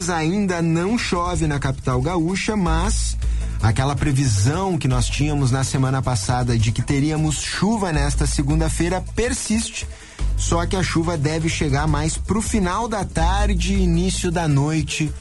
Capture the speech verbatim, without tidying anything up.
Ainda não chove na capital gaúcha, mas aquela previsão que nós tínhamos na semana passada de que teríamos chuva nesta segunda-feira persiste, só que a chuva deve chegar mais pro final da tarde e início da noite